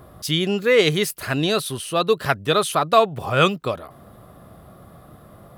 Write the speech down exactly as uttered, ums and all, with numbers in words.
ଚୀନରେ ଏହି ସ୍ଥାନୀୟ ସୁସ୍ୱାଦୁ ଖାଦ୍ୟର ସ୍ୱାଦ ଭୟଙ୍କର।